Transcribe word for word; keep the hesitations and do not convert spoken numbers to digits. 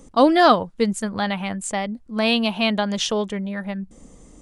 "Oh no," Vincent Lenihan said, laying a hand on the shoulder near him.